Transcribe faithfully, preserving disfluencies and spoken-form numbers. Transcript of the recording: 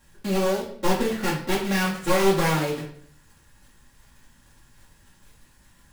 Fuel opened from Big Mouth Worldwide.